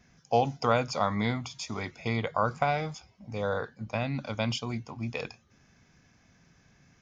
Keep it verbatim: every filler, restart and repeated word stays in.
Old threads are moved to a paid archive; they are then eventually deleted.